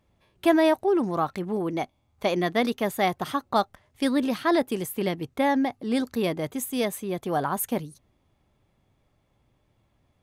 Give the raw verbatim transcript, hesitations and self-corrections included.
كما يقول مراقبون فإن ذلك سيتحقق في ظل حالة الاستلام التام للقيادات السياسية والعسكرية.